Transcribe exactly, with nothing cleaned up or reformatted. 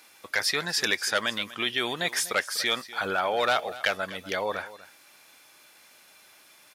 En ocasiones el examen incluye una extracción a la hora o cada media hora.